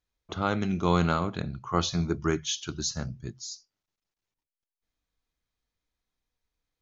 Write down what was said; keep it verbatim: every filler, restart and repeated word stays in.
time in going out and crossing the bridge to the sandpits.